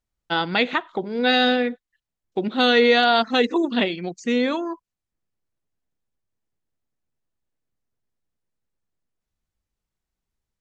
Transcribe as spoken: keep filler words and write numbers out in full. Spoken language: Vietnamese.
Ờ, mấy khách cũng ờ, cũng hơi ờ, hơi thú vị một xíu.